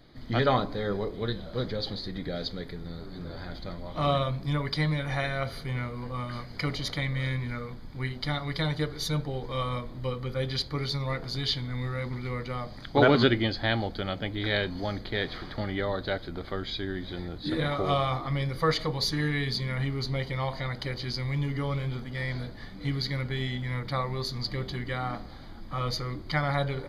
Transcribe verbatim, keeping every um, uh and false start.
You hit on it there. What, what, did, what adjustments did you guys make in the in the halftime locker room? Um, you know, we came in at half. You know, uh, coaches came in. You know, we kind we kind of kept it simple, uh, but but they just put us in the right position, and we were able to do our job. What was it against Hamilton? I think he had one catch for twenty yards after the first series in the second yeah, quarter. Yeah, uh, I mean the first couple series, you know, he was making all kind of catches, and we knew going into the game that he was going to be, you know, Tyler Wilson's go-to guy. Uh, so kind of had to